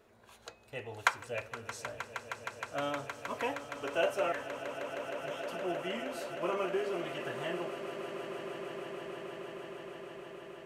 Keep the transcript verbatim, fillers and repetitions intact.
Cable looks exactly the same. Uh, okay, but that's our multiple views. What I'm going to do is I'm going to get the handle